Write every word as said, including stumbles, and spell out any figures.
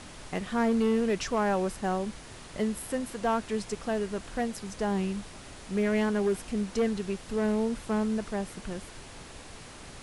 At high noon a trial was held, and since the doctors declared that the prince was dying, Mariana was condemned to be thrown from the precipice.